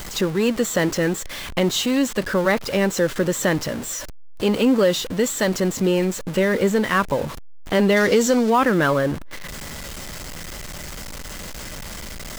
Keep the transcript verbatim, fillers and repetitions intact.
to read the sentence and choose the correct answer for the sentence. In English, this sentence means there is an apple and there is a watermelon.